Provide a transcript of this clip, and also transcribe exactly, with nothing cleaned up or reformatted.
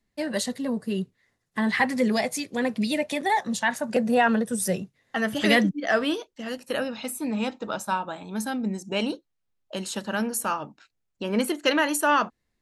بيبقى شكل اوكي. انا لحد دلوقتي وانا كبيره كده مش عارفه بجد هي عملته ازاي. انا في حاجات بجد. كتير قوي في حاجات كتير قوي بحس ان هي بتبقى صعبه، يعني مثلا بالنسبه لي الشطرنج صعب. يعني الناس اللي بتتكلم عليه صعب،